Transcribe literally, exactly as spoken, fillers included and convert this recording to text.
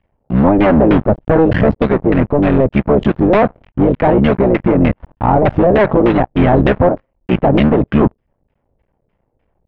muy bien Benítez, por el gesto que tiene con el equipo de su ciudad y el cariño que le tiene a la ciudad de La Coruña y al Depor y también del club.